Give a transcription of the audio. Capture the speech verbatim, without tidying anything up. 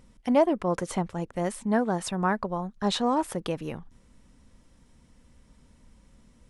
Another bold attempt like this, no less remarkable, I shall also give you.